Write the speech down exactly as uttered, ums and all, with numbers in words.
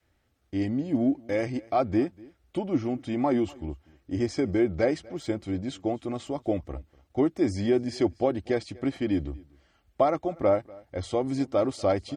M U R A D, tudo junto em maiúsculo, e receber dez por cento de desconto na sua compra, cortesia de seu podcast preferido. Para comprar, é só visitar o site